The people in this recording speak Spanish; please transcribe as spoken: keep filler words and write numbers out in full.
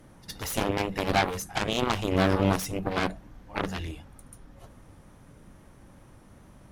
especialmente graves, había imaginado una singular odalisca.